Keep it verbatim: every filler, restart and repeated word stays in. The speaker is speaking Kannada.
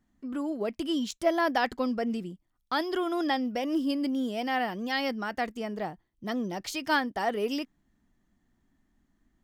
ಇಬ್ರೂ ವಟ್ಟಿಗಿ ಇಷ್ಟೆಲ್ಲಾ ದಾಟಗೊಂಡ್ ಬಂದಿವಿ ಅಂದ್ರನೂ ನನ್ ಬೆನ್ ಹಿಂದ್ ನೀ ಏನರೆ ಅನ್ಯಾಯದ್ ಮಾತಾಡ್ತಿ ಅಂದ್ರ ನಂಗ್ ನಖಶಿಖಾಂತ ರೇಗ್ಲಿಕ್.